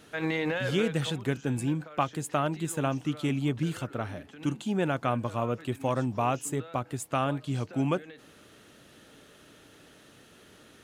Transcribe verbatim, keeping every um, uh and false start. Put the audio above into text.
ये दहशतगर्द तंजीम पाकिस्तान की सलामती के लिए भी खतरा है। तुर्की में नाकाम बगावत के फौरन बाद से पाकिस्तान की हुकूमत